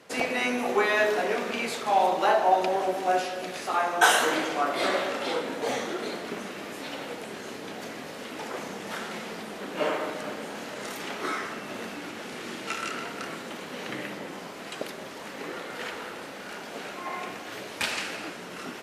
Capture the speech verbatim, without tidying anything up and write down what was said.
This evening with a new piece called Let All Mortal Flesh Keep Silence, produced by